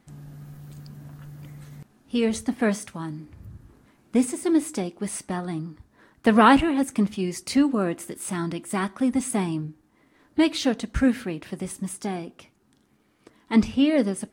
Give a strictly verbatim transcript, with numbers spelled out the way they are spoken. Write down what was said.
Here's the first one. This is a mistake with spelling. The writer has confused two words that sound exactly the same. Make sure to proofread for this mistake. And here there's a